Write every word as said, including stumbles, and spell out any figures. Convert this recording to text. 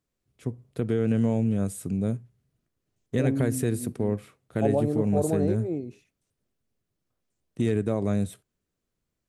Çok da bir önemi olmuyor aslında. Yine Oy. Kayserispor kaleci Alanya'nın forma formasıyla. neymiş? Diğeri de Alanyaspor.